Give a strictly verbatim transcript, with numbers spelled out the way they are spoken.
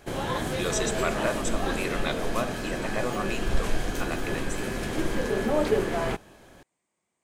Los espartanos acudieron al lugar y atacaron Olinto, a la que vencieron.